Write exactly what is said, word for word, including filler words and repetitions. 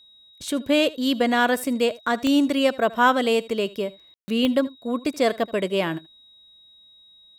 ശുഭെ E ബനാറസിന്റെ അതീന്ദ്രിയ പ്രഭാവലയത്തിലേക്ക് വീണ്ടും കൂട്ടിച്ചേർക്കപ്പെടുകയാണ്.